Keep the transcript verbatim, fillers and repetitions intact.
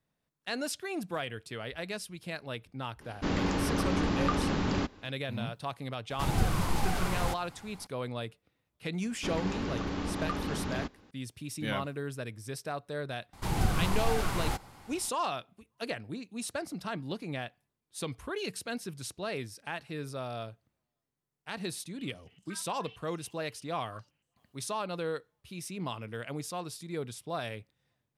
And the screen's brighter too. I, I guess we can't like knock that. six hundred nits. And again, mm-hmm. uh, talking about Jonathan, he's been putting out a lot of tweets going like, can you show me like spec for spec these P C yeah. monitors that exist out there that I know like we saw, we, again, we, we spent some time looking at some pretty expensive displays at his, uh, at his studio. We saw the Pro Display X D R. We saw another P C monitor and we saw the studio display.